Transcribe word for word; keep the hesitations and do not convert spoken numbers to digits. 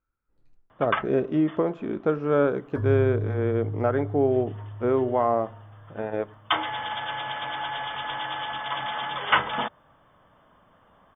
Tak, i powiem Ci też, że kiedy na rynku była